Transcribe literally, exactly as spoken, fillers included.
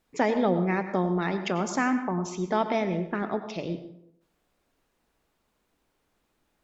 仔盧押道買咗三磅士多啤梨返屋企